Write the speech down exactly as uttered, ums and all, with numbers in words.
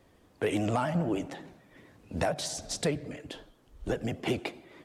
But in line with that statement, let me pick